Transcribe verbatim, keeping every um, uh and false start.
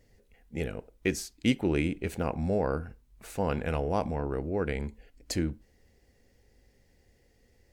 you know, it's equally, if not more, fun and a lot more rewarding to